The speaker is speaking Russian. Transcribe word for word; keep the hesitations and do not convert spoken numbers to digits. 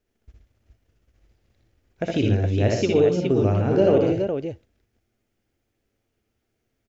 Афина, я сегодня была на огороде.